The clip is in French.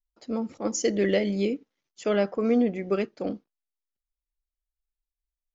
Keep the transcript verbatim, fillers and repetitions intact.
département français de l'Allier, sur la commune du Breton.